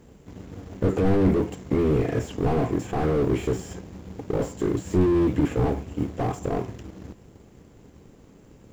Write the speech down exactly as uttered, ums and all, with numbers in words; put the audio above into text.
Doctor Henry booked me as one of his final wishes was to see me before he passed on.